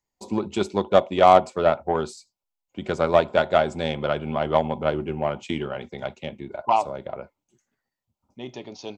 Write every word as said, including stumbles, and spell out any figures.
just looked up the odds for that horse because I like that guy's name, but I didn't. I almost, but I didn't want to cheat or anything. I can't do that, wow. So I got it. Nate Dickinson.